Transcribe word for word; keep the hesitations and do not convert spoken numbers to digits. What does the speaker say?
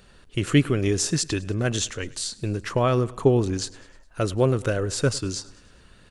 He frequently assisted the magistrates in the trial of causes as one of their assessors.